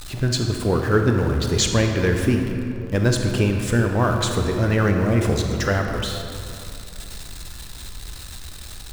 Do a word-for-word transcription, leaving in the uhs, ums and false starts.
Occupants of the fort heard the noise. They sprang to their feet, and thus became fair marks for the unerring rifles of the trappers.